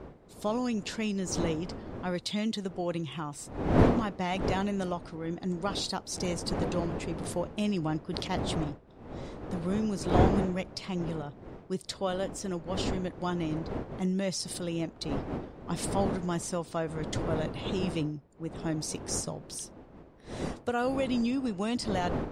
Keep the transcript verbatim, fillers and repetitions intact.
Following Trina's lead, I returned to the boarding house, put my bag down in the locker room and rushed upstairs to the dormitory before anyone could catch me. The room was long and rectangular, with toilets and a washroom at one end, and mercifully empty. I folded myself over a toilet, heaving with homesick sobs. But I already knew we weren't allowed